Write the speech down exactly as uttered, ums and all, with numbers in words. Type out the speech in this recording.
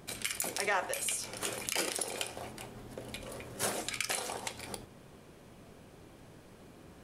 I got this.